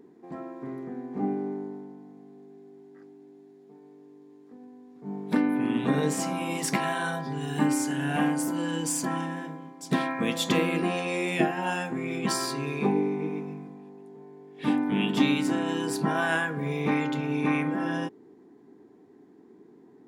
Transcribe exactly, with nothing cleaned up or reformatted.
Mercies countless as the sands which daily I receive from Jesus my Redeemer.